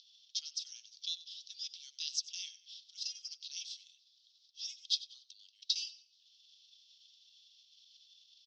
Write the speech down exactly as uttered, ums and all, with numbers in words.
transfer out of the club. They might be your best player, but if they don't want to play for you, why would you want them on your team?